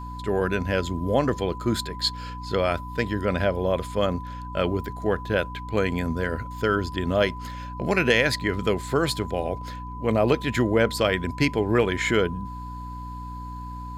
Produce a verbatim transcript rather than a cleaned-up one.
stored and has wonderful acoustics. So I think you're going to have a lot of fun uh, with the quartet playing in there Thursday night. I wanted to ask you, though, first of all, when I looked at your website, and people really should,